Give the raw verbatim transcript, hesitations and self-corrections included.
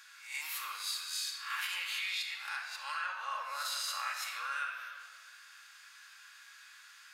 influences having a huge impact on our world, on our society.